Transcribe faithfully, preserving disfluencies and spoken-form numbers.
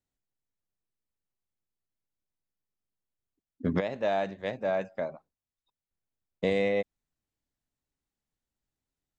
Verdade, verdade, cara.